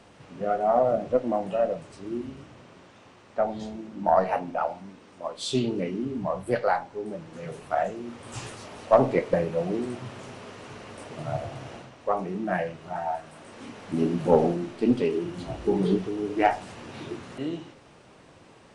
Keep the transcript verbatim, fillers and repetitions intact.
Do đó rất mong các đồng chí trong mọi hành động, mọi suy nghĩ, mọi việc làm của mình đều phải quán triệt đầy đủ uh, quan điểm này và nhiệm vụ chính trị của Ủy Trung ương giao.